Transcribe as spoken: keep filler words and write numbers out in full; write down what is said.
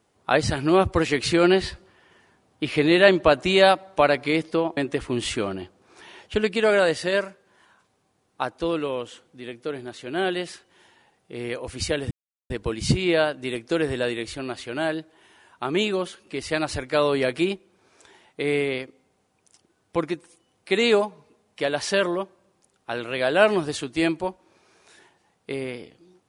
a esas nuevas proyecciones y genera empatía para que esto funcione. Yo le quiero agradecer a todos los directores nacionales, eh, oficiales de policía, directores de la Dirección Nacional, amigos que se han acercado hoy aquí, eh, porque creo que al hacerlo, al regalarnos de su tiempo, eh,